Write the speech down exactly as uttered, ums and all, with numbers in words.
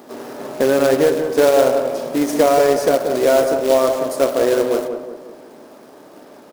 And then I get uh, these guys after the acid wash and stuff, I hit them with